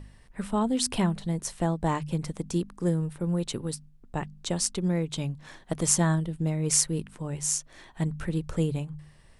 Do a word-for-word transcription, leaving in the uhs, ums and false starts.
Her father's countenance fell back into the deep gloom from which it was but just emerging at the sound of Mary's sweet voice and pretty pleading.